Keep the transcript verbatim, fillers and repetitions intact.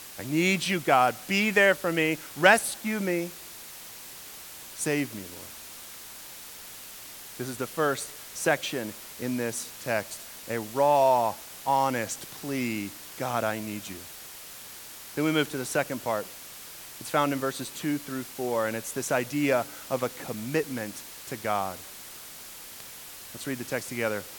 I need you, God. Be there for me. Rescue me. Save me, Lord. This is the first section in this text. A raw, honest plea. God, I need you. Then we move to the second part. It's found in verses two through four, and it's this idea of a commitment to God. Let's read the text together.